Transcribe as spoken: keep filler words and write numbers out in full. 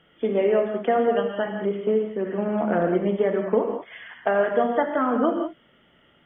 Il y a eu entre quinze et vingt-cinq blessés selon euh, les médias locaux. Euh, dans certains autres